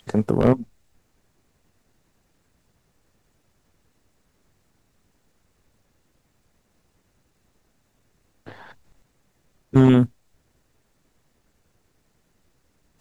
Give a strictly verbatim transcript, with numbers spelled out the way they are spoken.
كان تمام. امم